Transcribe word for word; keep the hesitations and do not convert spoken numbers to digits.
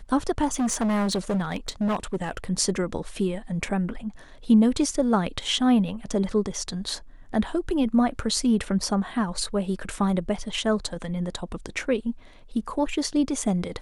After passing some hours of the night, not without considerable fear and trembling, he noticed a light shining at a little distance, and hoping it might proceed from some house where he could find a better shelter than in the top of the tree, he cautiously descended